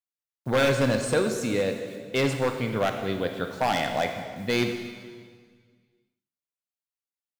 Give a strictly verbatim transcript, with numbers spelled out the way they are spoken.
Whereas an associate is working directly with your client. Like they